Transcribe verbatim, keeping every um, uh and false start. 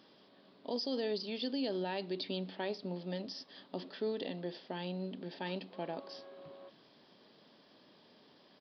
Also, there is usually a lag between price movements of crude and refined, refined products.